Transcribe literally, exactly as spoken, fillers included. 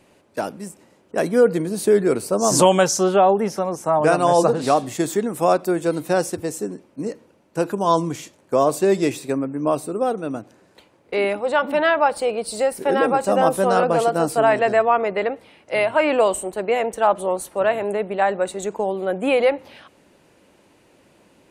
Ya biz ya gördüğümüzü söylüyoruz, tamam mı? Siz o mesajı aldıysanız tamam. Ben aldım. Mesaj... Ya bir şey söyleyeyim mi? Fatih Hoca'nın felsefesini takım almış. Galatasaray'a geçtik ama bir mahsuru var mı hemen? Ee, hocam Fenerbahçe'ye geçeceğiz. Fenerbahçe'den tamam, sonra Fenerbahçe'den Galatasaray'la sonra devam edelim. Ee, hayırlı olsun tabii hem Trabzonspor'a hem de Bilal Başacıkoğlu'na diyelim.